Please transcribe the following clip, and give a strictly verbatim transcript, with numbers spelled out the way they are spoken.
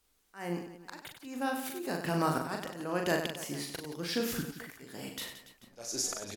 Ein aktiver Fliegerkamerad erläutert das historische Fluggerät. Das ist ein